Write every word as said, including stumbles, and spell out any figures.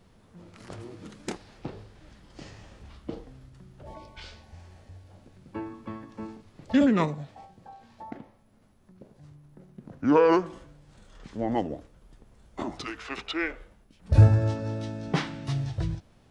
Give me another one. You heard her? You want another one? I'll take fifteen.